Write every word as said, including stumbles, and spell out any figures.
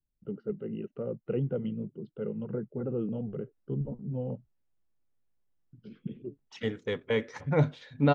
Tuxtepec y está a treinta minutos, pero no recuerdo el nombre. Tú no, no. Chiltepec. No,